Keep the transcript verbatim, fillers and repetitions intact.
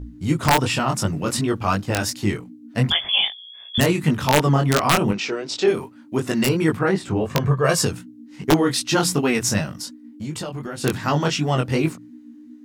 You call the shots on what's in your podcast queue. And I can't. Now you can call them on your auto insurance too with the Name Your Price tool from Progressive. It works just the way it sounds. You tell Progressive how much you want to pay for